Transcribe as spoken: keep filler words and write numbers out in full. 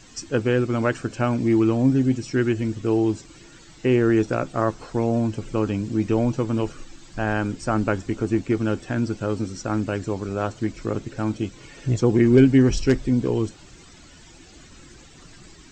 available in Wexford Town, we will only be distributing to those areas that are prone to flooding. We don't have enough um, sandbags because we've given out tens of thousands of sandbags over the last week throughout the county. Yeah. So we will be restricting those